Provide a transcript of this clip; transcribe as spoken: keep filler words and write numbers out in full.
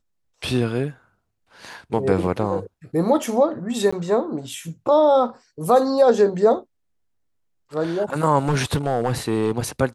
Purée. Bon, ben Mais, voilà, hein. mais moi, tu vois, lui, j'aime bien, mais je suis pas. Vanilla, j'aime bien. Vanilla, Ah c'est- non, moi justement, moi c'est moi c'est pas le